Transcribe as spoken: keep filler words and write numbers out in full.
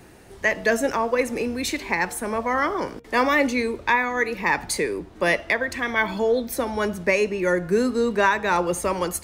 That doesn't always mean we should have some of our own. Now, mind you, I already have two, but every time I hold someone's baby or goo goo gaga with someone's